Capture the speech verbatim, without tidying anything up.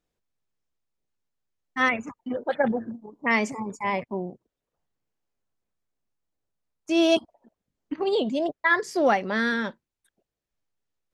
ใช่ใช่เขาจะบุ๊กบุ๊กใช่ใช่ใช่ครูจริงผู้หญิงที่มีกล้ามสวยมาก